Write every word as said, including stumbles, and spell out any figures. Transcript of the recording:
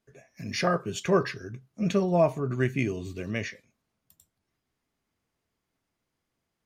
and Sharp is tortured until Lawford reveals their mission.